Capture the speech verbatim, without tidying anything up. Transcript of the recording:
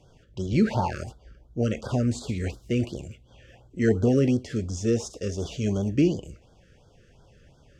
do you have when it comes to your thinking, your ability to exist as a human being?